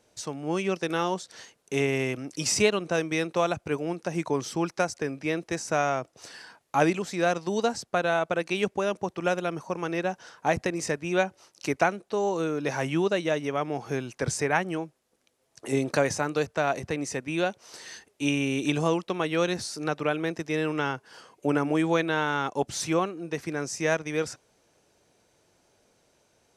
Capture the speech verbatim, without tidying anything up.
son muy ordenados. Eh, hicieron también todas las preguntas y consultas tendientes a, a dilucidar dudas para, para que ellos puedan postular de la mejor manera a esta iniciativa que tanto eh, les ayuda. Ya llevamos el tercer año encabezando esta, esta iniciativa y, y los adultos mayores naturalmente tienen una, una muy buena opción de financiar diversas